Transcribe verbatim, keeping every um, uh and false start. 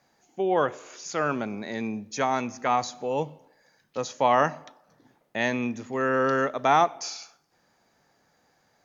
fourth sermon in John's Gospel thus far, and we're about